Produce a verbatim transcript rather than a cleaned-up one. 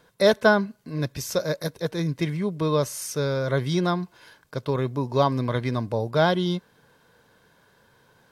Это, напис... это, это интервью было с раввином, который был главным раввином Болгарии.